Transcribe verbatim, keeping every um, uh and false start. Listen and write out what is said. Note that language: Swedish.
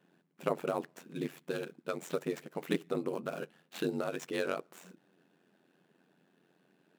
framförallt lyfter den strategiska konflikten då, där Kina riskerar att